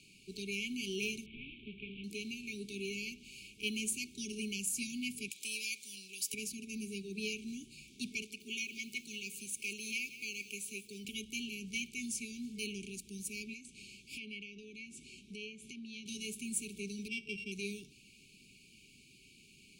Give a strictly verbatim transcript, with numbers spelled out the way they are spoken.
autoridad en alerta y que mantiene a la autoridad en esa coordinación efectiva con los tres órdenes de gobierno y particularmente con la Fiscalía para que se concrete la detención de los responsables generadores de este miedo, de esta incertidumbre que se dio